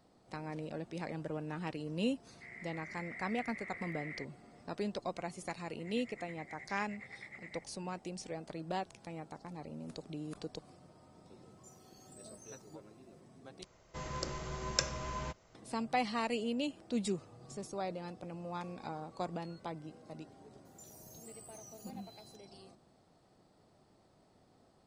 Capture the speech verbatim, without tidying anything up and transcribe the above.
ditangani oleh pihak yang berwenang hari ini dan akan kami akan tetap membantu. Tapi untuk operasi SAR hari ini kita nyatakan untuk semua tim seru yang terlibat kita nyatakan hari ini untuk ditutup. Sampai hari ini tujuh sesuai dengan penemuan uh, korban pagi tadi. Dari para korban apakah sudah di